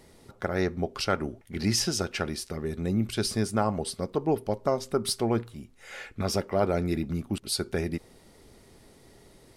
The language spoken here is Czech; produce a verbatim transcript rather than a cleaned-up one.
kraje mokřadů. Kdy se začaly stavět, není přesně známo. Snad to bylo v patnáctém století. Na zakládání rybníků se tehdy